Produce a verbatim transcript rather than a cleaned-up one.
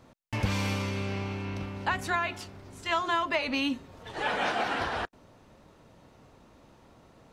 That's right. Still no baby.